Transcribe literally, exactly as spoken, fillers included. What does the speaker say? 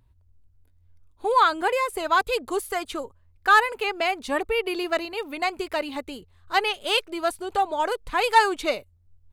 હું આંગડિયા સેવાથી ગુસ્સે છું કારણ કે મેં ઝડપી ડિલિવરીની વિનંતી કરી હતી, અને એક દિવસનું તો મોડું થઈ ગયું છે!